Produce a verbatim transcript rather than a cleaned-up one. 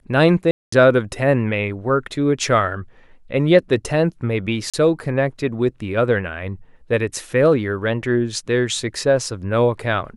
Nine things out of ten may work to a charm, and yet the tenth may be so connected with the other nine that its failure renders their success of no account.